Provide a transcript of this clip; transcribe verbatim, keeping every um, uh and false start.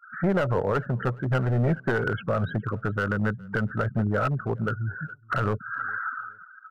Fehler bei euch und plötzlich haben wir die nächste spanische Grippewelle mit dann vielleicht Milliardentoten. Das ist, also